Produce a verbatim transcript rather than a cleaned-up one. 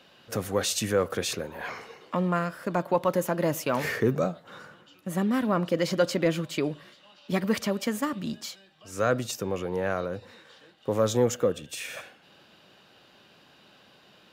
To właściwe określenie. On ma chyba kłopoty z agresją. Chyba? Zamarłam, kiedy się do ciebie rzucił. Jakby chciał cię zabić. Zabić to może nie, ale poważnie uszkodzić.